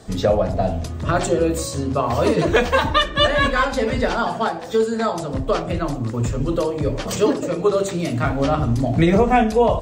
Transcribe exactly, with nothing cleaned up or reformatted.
雨潇完蛋了，他绝对吃爆，而且而且你刚刚前面讲那种换，就是那种什么断片那种什么，我全部都有，就全部都亲眼看过，那很猛。你都看过？